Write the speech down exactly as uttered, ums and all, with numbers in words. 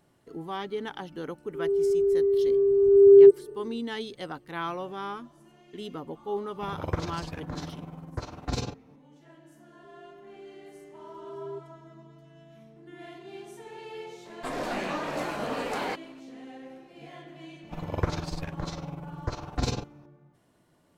Uváděna až do roku dva tisíce tři. Jak vzpomínají Eva Králová, Líba Vokounová a Tomáš Bednařík.